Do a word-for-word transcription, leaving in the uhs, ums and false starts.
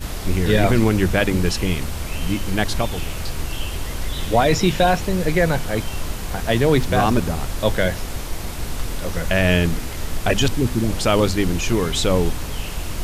here, yeah. even when you're betting this game, the, the next couple games. Why is he fasting again? I I, I know he's fasting. Ramadan. Okay. Okay. And I just looked it up because I wasn't even sure. So